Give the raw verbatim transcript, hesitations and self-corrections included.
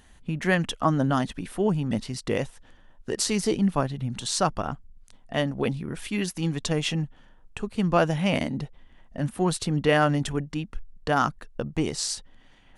He dreamt on the night before he met his death that Caesar invited him to supper, and when he refused the invitation, took him by the hand and forced him down into a deep, dark abyss.